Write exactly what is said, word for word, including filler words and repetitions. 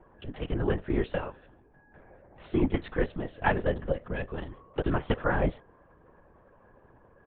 and taking the win for yourself. Since it's Christmas, I decided to collect Greg Quinn. But to my surprise,